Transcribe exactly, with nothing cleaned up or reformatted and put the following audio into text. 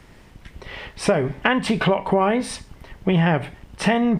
So anti-clockwise we have ten